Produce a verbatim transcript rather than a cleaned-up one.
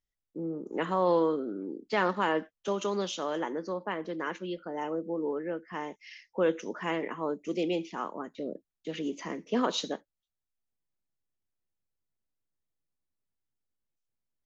嗯，然后这样的话，周中的时候懒得做饭，就拿出一盒来，微波炉热开或者煮开，然后煮点面条，哇，就就是一餐，挺好吃的。